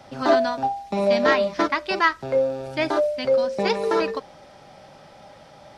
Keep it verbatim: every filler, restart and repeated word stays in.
先ほどの狭い畑場せっせこせっせこ